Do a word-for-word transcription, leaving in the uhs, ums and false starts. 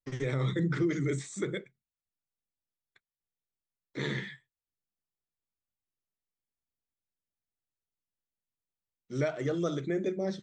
يا منقول بس. لا يلا الاثنين دول ماشي